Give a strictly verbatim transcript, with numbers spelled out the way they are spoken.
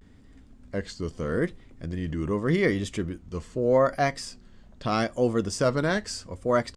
x to the third. And then you do it over here. You distribute the four x time over the seven x, or four x